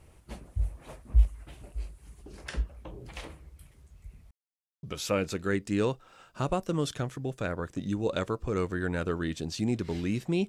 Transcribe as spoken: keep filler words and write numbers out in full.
Besides a great deal, how about the most comfortable fabric that you will ever put over your nether regions? You need to believe me,